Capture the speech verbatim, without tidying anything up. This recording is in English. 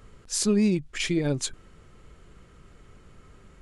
"Sleep," she answered.